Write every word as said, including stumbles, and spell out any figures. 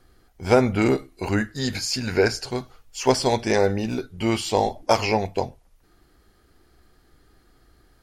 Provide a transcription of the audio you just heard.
vingt-deux rue Yves Sylvestre, soixante et un mille deux cents Argentan